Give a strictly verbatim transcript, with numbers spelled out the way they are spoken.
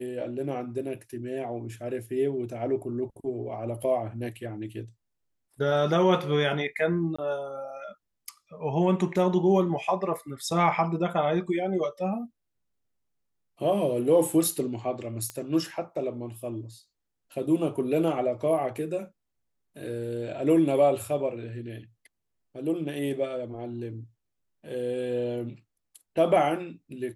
قال لنا عندنا اجتماع ومش عارف ايه، وتعالوا كلكم على قاعة هناك يعني كده. ده دوت يعني كان آه، وهو انتوا بتاخدوا جوه المحاضرة في نفسها حد دخل عليكم يعني وقتها؟ اه، اللي هو في وسط المحاضرة، ما استنوش حتى لما نخلص، خدونا كلنا على قاعة كده. آه، قالوا لنا بقى الخبر هناك. قالوا لنا ايه بقى يا معلم؟ آه، تبعا